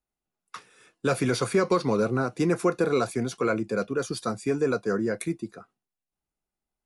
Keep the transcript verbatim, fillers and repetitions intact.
La filosofía posmoderna tiene fuertes relaciones con la literatura sustancial de la teoría crítica.